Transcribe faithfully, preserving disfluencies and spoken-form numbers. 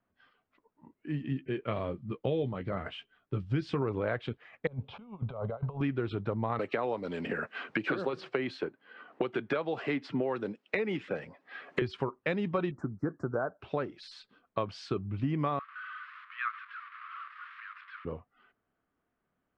uh, the, oh my gosh, the visceral reaction. And two, Doug, I believe there's a demonic element in here, because sure. let's face it, what the devil hates more than anything is for anybody to get to that place of sublima